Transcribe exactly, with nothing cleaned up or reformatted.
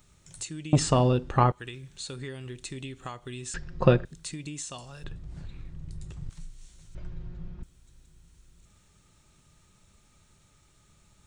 two D solid property. So here under two D properties, click two D solid.